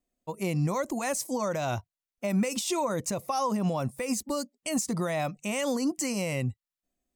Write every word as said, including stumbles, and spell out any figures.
in Northwest Florida. And make sure to follow him on Facebook, Instagram, and LinkedIn.